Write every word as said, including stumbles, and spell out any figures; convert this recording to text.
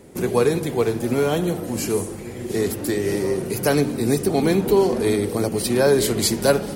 Entre cuarenta y cuarenta y nueve años, cuyo este, están en, en este momento eh, con la posibilidad de solicitar